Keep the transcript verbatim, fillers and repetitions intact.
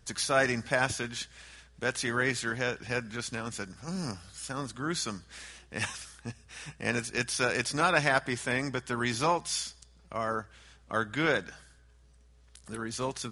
It's an exciting passage. Betsy raised her head, head just now and said, oh, sounds gruesome. And, and it's it's uh, it's not a happy thing, but the results are are good. The results of